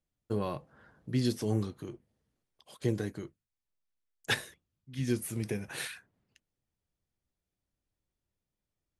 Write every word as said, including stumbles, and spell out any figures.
では、美術、音楽、保健体育、技術みたいな。